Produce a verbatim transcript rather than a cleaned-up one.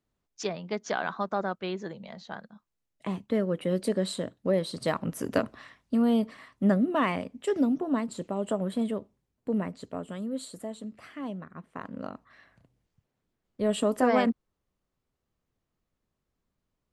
剪一个角，然后倒到杯子里面算了。哎，对，我觉得这个是我也是这样子的，因为能买就能不买纸包装，我现在就不买纸包装，因为实在是太麻烦了。有时候在外对，面